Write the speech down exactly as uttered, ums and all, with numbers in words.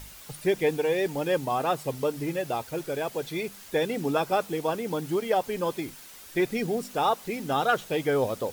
સ્વાસ્થ્ય કેન્દ્રએ મને મારા સંબંધીને દાખલ કર્યા પછી તેની મુલાકાત લેવાની મંજૂરી આપી નહોતી, તેથી હું સ્ટાફથી નારાજ થઈ ગયો હતો.